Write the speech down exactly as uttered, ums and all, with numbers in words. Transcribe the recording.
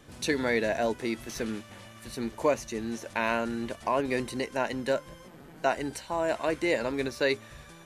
Tomb Raider L P for some for some questions, and I'm going to nick that in that entire idea, and I'm going to say,